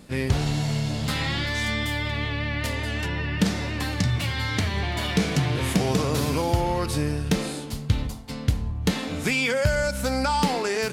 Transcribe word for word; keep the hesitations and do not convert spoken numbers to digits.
is. For the Lord's is the earth and all it